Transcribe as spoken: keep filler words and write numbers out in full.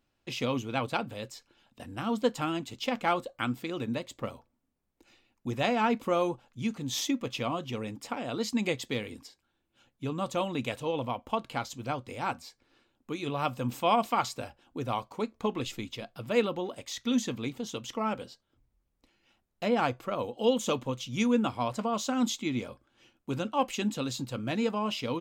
shows without adverts, then now's the time to check out Anfield Index Pro. With A I Pro, you can supercharge your entire listening experience. You'll not only get all of our podcasts without the ads, but you'll have them far faster with our Quick Publish feature available exclusively for subscribers. A I Pro also puts you in the heart of our sound studio, with an option to listen to many of our shows